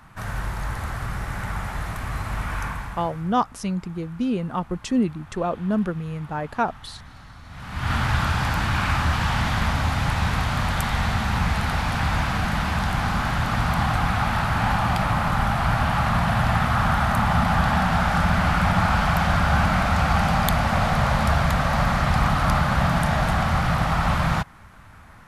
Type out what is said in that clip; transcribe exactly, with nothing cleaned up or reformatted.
I'll not sing to give thee an opportunity to outnumber me in thy cups.